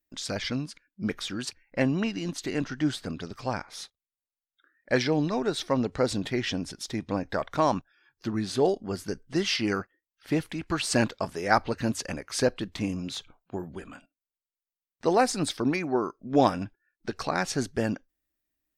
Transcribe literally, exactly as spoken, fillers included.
sessions, mixers, and meetings to introduce them to the class. As you'll notice from the presentations at steve blank dot com, the result was that this year, fifty percent of the applicants and accepted teams were women. The lessons for me were, one, the class has been